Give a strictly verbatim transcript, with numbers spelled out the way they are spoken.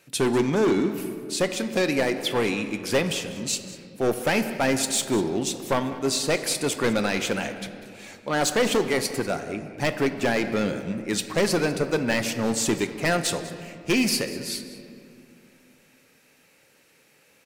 to remove Section thirty-eight point three exemptions for faith-based schools from the Sex Discrimination Act. Well, our special guest today, Patrick J. Byrne, is President of the National Civic Council. He says